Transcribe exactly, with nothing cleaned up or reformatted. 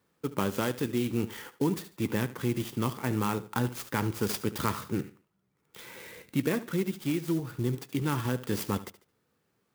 beiseite legen und die Bergpredigt noch einmal als Ganzes betrachten. Die Bergpredigt Jesu nimmt innerhalb des Matthäus